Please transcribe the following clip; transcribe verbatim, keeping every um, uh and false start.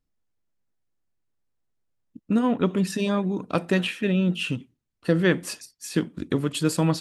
Não, eu pensei em algo até diferente. Quer ver? Se, se eu eu vou te dar só uma